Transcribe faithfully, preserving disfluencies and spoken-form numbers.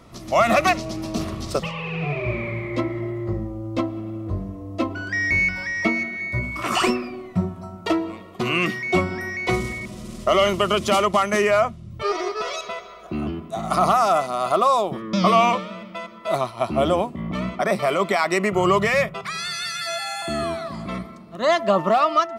Moin, Herbert! Sir. Hello inspector चालू पांडे या हाँ हेलो हेलो हेलो अरे हेलो के आगे भी बोलोगे? अरे घबराओ मत,